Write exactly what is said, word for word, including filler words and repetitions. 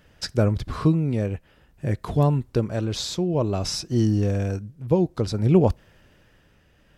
där de typ sjunger eh, Quantum eller Solas i eh, vocalsen i låt.